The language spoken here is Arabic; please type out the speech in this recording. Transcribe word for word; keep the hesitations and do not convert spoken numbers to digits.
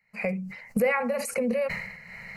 حاجة زي عندنا في اسكندرية.